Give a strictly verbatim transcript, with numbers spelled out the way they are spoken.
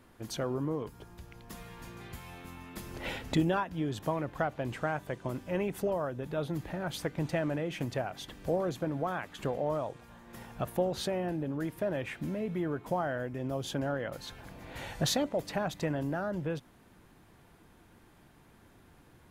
are removed. Do not use Bonaprep in traffic on any floor that doesn't pass the contamination test or has been waxed or oiled. A full sand and refinish may be required in those scenarios. A sample test in a non-visitor